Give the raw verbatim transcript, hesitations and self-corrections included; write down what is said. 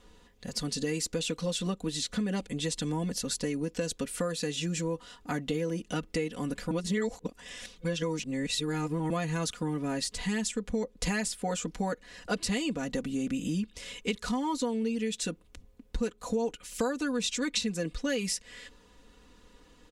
That's on today's special closer look, which is coming up in just a moment, so stay with us. But first, as usual, our daily update on the White House Coronavirus Task Report, Task Force report obtained by W A B E. It calls on leaders to put, quote, further restrictions in place